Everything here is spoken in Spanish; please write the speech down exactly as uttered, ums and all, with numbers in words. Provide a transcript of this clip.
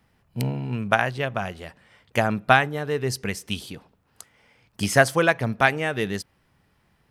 Mm, vaya, vaya. Campaña de desprestigio. Quizás fue la campaña de desprestigio.